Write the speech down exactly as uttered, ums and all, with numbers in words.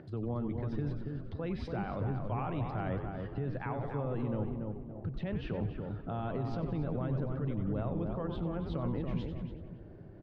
the one because his play style, his body type, his alpha, you know, potential uh, is something that lines up pretty well with Carson Wentz. So I'm interested.